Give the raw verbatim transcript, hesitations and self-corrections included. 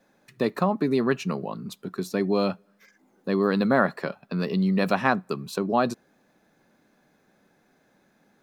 They can't be the original ones because they were they were in America and, they, and you never had them. So why? Did...